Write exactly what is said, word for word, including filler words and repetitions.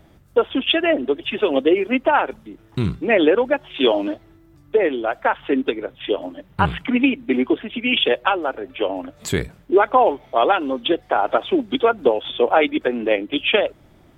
sta succedendo che ci sono dei ritardi mm. nell'erogazione della cassa integrazione, mm. ascrivibili, così si dice, alla regione. Sì. La colpa l'hanno gettata subito addosso ai dipendenti, cioè